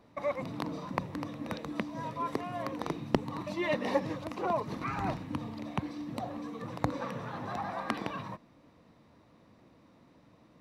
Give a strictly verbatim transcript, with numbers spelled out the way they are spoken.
Shit! Let's go!